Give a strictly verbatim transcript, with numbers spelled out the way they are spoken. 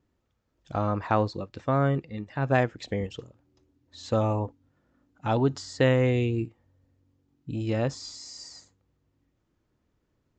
Um, how is love defined, and have I ever experienced love? So, I would say yes.